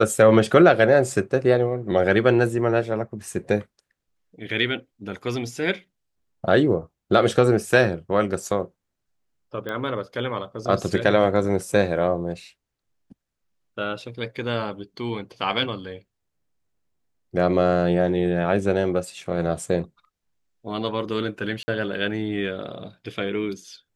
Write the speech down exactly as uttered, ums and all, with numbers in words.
بس هو مش كل اغاني عن الستات يعني برضه. ما غريبة الناس دي مالهاش علاقة بالستات. غريبا ده الكاظم الساهر. ايوه، لا مش كاظم الساهر، وائل جسار. طب يا عم انا بتكلم على اه كاظم انت بتتكلم الساهر. على كاظم الساهر، اه ماشي. ده شكلك كده بتتوه، انت تعبان ولا ايه؟ لا ما يعني عايز انام بس شوية نعسان. وانا برضه اقول انت ليه مشغل اغاني آه، لفيروز؟